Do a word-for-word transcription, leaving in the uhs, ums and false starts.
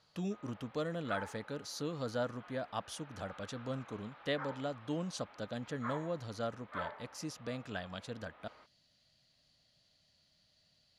तूं ऋतुपर्ण लाडफेकार स हजार रुपया आपसूक धाडपाचें बंद करून तेबदला दोन सप्तकांचे णव्वद हजार रुपया एक्सिस बँक लायमाचेर धाडटा?